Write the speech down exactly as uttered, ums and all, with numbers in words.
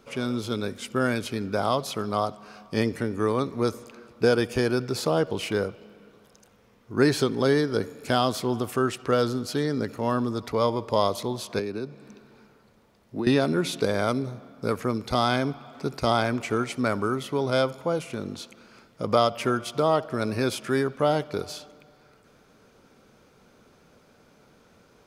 and experiencing doubts are not incongruent with dedicated discipleship. Recently, the Council of the First Presidency and the Quorum of the Twelve Apostles stated, "We understand that from time to time church members will have questions about church doctrine, history, or practice.